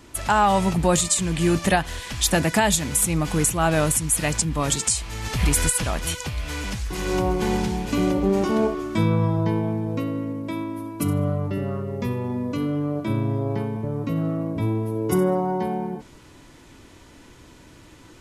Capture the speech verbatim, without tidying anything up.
A ovog božićnog jutra, šta da kažem svima koji slave osim srećan Božić, Hristos se rodi.